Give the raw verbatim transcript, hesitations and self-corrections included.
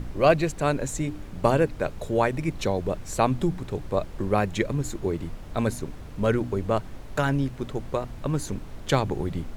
ꯔꯥꯖꯁꯊꯥꯟ ꯑꯁꯤ ꯚꯥꯔꯠꯇ ꯈ꯭ꯋꯥꯏꯗꯒꯤ ꯆꯥꯎꯕ ꯁꯥꯝꯇꯨ ꯄꯨꯊꯣꯛꯄ ꯔꯥꯖ꯭ꯌ ꯑꯃꯁꯨ ꯑꯣꯏꯔꯤ ꯑꯃꯁꯨꯡ ꯃꯔꯨꯑꯣꯏꯕ ꯀꯥꯅꯤ ꯄꯨꯊꯣꯛꯄ ꯑꯃꯁꯨꯡ ꯆꯥꯕ ꯑꯣꯏꯔꯤ꯫